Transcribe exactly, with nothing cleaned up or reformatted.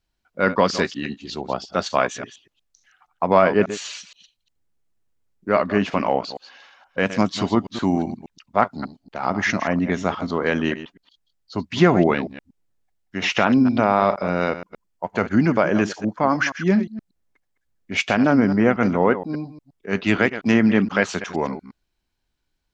Äh, Godsec, irgendwie sowas, das weiß ich. Aber jetzt, ja, gehe ich von aus. Jetzt mal zurück zu Wacken. Da habe ich schon einige Sachen so erlebt. So Bier holen. Wir standen da, äh, auf der Bühne bei Alice Cooper am Spiel. Wir standen da mit mehreren Leuten äh, direkt neben dem Presseturm.